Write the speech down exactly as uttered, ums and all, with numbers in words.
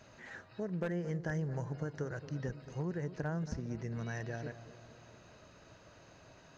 और बड़े इंतहाई मोहब्बत और अकीदत और एहतराम से ये दिन मनाया जा रहा है।